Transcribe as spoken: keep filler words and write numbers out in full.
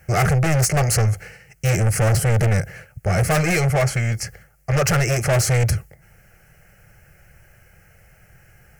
I can be in the slumps of eating fast food, innit? But if I'm eating fast food, I'm not trying to eat fast food